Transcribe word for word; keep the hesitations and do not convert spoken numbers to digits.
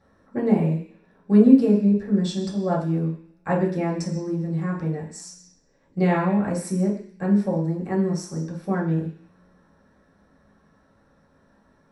Renee, when you gave me permission to love you, I began to believe in happiness. Now I see it unfolding endlessly before me.